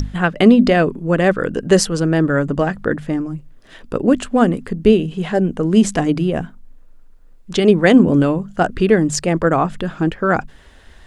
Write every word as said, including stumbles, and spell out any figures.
have any doubt whatever that this was a member of the blackbird family, but which one it could be he hadn't the least idea. Jenny Wren will know, thought Peter, and scampered off to hunt her up.